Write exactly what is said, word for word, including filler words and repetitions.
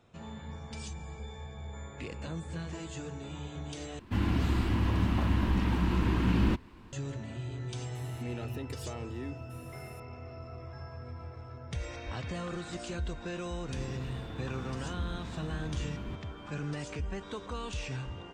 Pietanza dei giorni miei. Giorni miei. I mean, I think I found you. A te ho rosicchiato per ore, per ora una falange. Per me che petto coscia.